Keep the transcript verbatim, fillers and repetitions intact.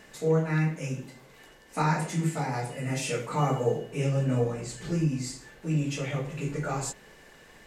four nine eight, five two five, and that's Chicago, Illinois. Please, we need your help to get the gospel.